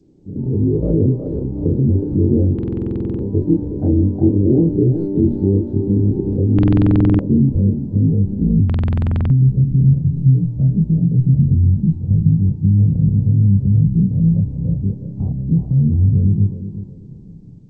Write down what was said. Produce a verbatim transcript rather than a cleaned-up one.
Es gibt ein großes Stichwort für dieses Interview.